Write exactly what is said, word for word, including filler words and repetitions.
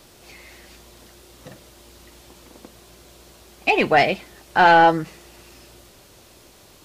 Anyway, um,